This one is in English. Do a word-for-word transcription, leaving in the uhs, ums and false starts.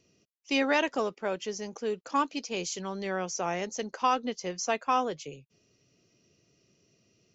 Theoretical approaches include computational neuroscience and cognitive psychology.